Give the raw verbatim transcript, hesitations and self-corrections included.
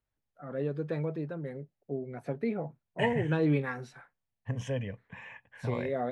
Ahora yo te tengo a ti también un acertijo o una adivinanza. En serio. Sí, Bueno, a